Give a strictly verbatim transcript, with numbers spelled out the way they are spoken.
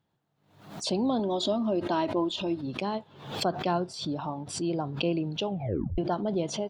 請問我想去大埔翠怡街佛教慈航志林紀念中，要搭乜嘢車？